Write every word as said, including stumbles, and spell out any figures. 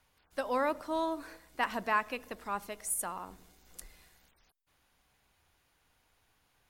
The oracle that Habakkuk the prophet saw.